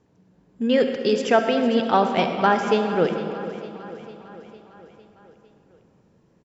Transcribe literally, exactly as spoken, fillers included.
Newt is dropping me off at Bassein Road.